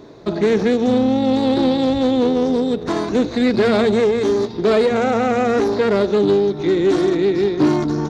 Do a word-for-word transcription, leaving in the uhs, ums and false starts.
Все живут за свидание, боятся разлуки.